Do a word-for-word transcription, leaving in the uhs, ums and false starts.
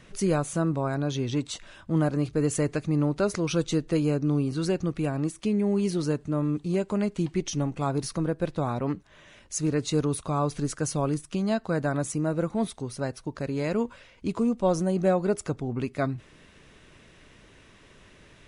Ja sam Bojana Žižić. U narednih pedesetak minuta slušat ćete jednu izuzetnu pijanistkinju u izuzetnom, iako netipičnom klavirskom repertoaru. Sviraće rusko-austrijska solistkinja koja danas ima vrhunsku svetsku karijeru i koju pozna i beogradska publika.